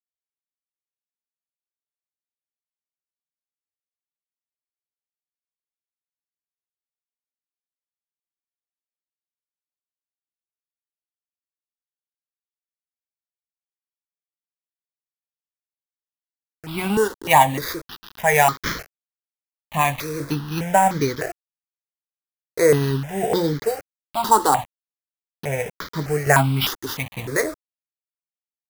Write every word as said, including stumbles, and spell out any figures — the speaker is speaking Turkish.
Yazı yerleşik hayat tercih edildiğinden beri e, bu olgu daha da e, kabullenmiş bir şekilde